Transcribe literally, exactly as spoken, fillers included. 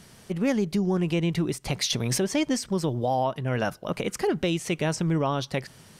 I really do want to get into is texturing. So say this was a wall in our level. Okay, it's kind of basic as a Mirage text.